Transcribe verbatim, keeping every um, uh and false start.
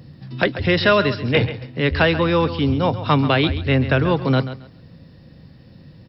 はい、弊社はですね、介護用品の販売、レンタルを行って